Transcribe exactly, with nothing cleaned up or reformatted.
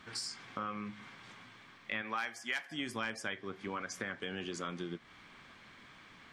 um, and lives. You have to use LiveCycle if you want to stamp images onto the